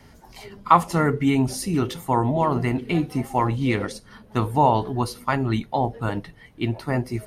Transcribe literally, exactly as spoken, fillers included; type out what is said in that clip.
After being sealed for more than eighty-four years, the vault was finally opened in twenty